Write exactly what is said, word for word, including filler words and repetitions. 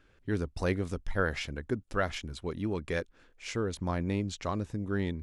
You're the plague of the parish, and a good thrashing is what you will get, sure as my name's Jonathan Green.